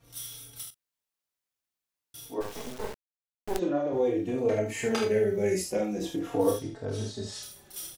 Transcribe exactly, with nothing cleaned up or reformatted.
There's another way to do it. I'm sure that everybody's done this before because it's just